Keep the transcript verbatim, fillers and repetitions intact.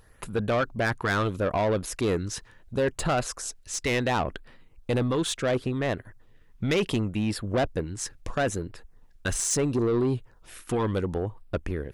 the dark background of their olive skins, their tusks stand out in a most striking manner, making these weapons present a singularly formidable appearance.